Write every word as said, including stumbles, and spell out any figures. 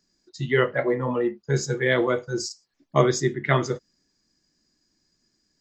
to Europe that we normally persevere with is obviously becomes a